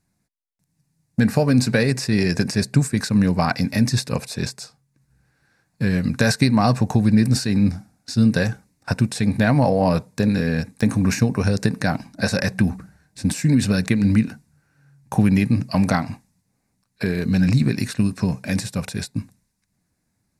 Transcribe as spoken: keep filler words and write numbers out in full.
Men for at vende tilbage til den test, du fik, som jo var en antistoftest. Øh, der er sket meget på covid nitten-scenen siden da. Har du tænkt nærmere over den, øh, den konklusion, du havde dengang? Altså, at du sandsynligvis har været igennem en mild covid nitten-omgang, øh, men alligevel ikke slået ud på antistoftesten?